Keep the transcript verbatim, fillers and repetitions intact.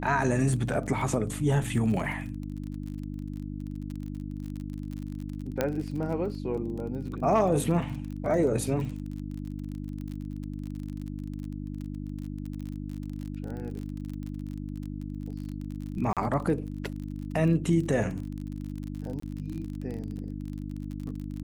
أعلى نسبة قتل حصلت فيها في يوم واحد. انت عايز اسمها بس ولا نسبة؟ اه اسمها، ايوه اسمها. مش عارف. معركة أنتي تام. انتي تام